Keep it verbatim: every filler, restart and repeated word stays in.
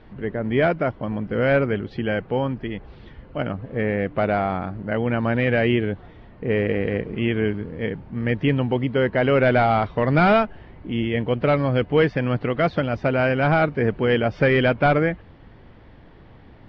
precandidatas, Juan Monteverde, Lucila de Ponti, bueno, eh, para de alguna manera ir, eh, ir eh, metiendo un poquito de calor a la jornada y encontrarnos después, en nuestro caso, en la Sala de las Artes, después de las seis de la tarde,